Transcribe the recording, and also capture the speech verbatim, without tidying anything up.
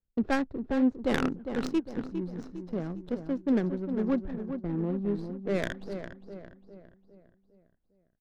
In fact, it bends down, for Seepson uses his tail just as the members of the woodpecker family use theirs.